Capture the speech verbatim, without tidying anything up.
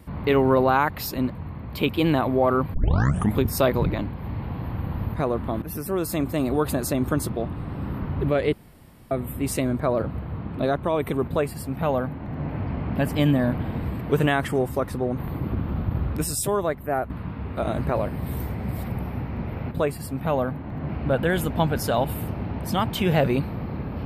it'll relax and take in that water, complete the cycle again. Impeller pump. This is sort of the same thing. It works in that same principle, but it have the same impeller. Like, I probably could replace this impeller that's in there with an actual flexible. This is sort of like that uh, impeller. Replace this impeller, but there's the pump itself. It's not too heavy.